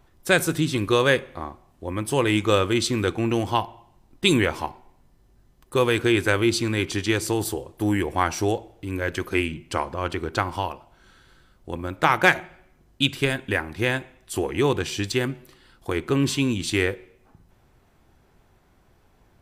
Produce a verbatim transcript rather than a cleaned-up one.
再次提醒各位啊，我们做了一个微信的公众号订阅号，各位可以在微信内直接搜索都有话说，应该就可以找到这个账号了。我们大概一天两天左右的时间会更新一些